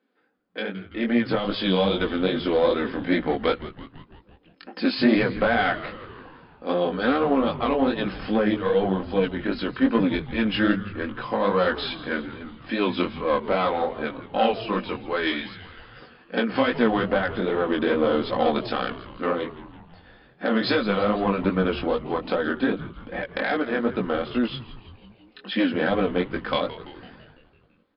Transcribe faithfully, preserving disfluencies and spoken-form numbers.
And it means obviously a lot of different things to a lot of different people, but to see him back, um, and I don't want to I don't want to inflate or overinflate, because there are people that get injured in car wrecks and in fields of uh, battle in all sorts of ways, and fight their way back to their everyday lives all the time, right? Having said that, I don't want to diminish what, what Tiger did. Having him at the Masters, excuse me, having him make the cut,